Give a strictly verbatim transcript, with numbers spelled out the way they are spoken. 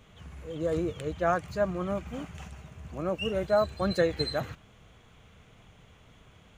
এইটা হচ্ছে মনোহরপুর মনোহরপুর এটা পঞ্চায়েত। এটা